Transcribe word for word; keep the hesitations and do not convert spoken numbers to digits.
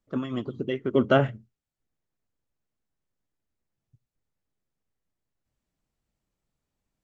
Este movimiento se te dificultades.